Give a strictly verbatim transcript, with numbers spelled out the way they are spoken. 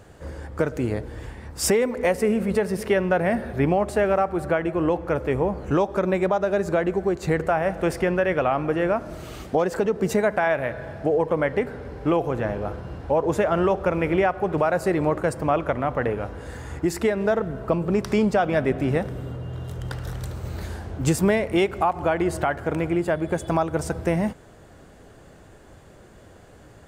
करती है। सेम ऐसे ही फीचर्स इसके अंदर हैं। रिमोट से अगर आप इस गाड़ी को लॉक करते हो, लॉक करने के बाद अगर इस गाड़ी को कोई छेड़ता है तो इसके अंदर एक अलार्म बजेगा और इसका जो पीछे का टायर है वो ऑटोमेटिक लॉक हो जाएगा और उसे अनलॉक करने के लिए आपको दोबारा से रिमोट का इस्तेमाल करना पड़ेगा। इसके अंदर कंपनी तीन चाबियां देती है, जिसमें एक आप गाड़ी स्टार्ट करने के लिए चाबी का इस्तेमाल कर सकते हैं,